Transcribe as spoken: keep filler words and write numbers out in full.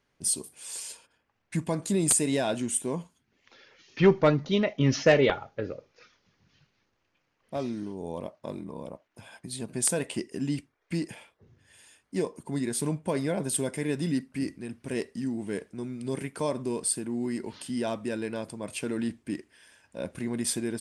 Adesso, più panchine in Serie A, giusto? Più panchine in Serie A, esatto. Allora, allora, bisogna pensare che Lippi, io, come dire, sono un po' ignorante sulla carriera di Lippi nel pre-Juve, non, non ricordo se lui o chi abbia allenato Marcello Lippi eh, prima di sedere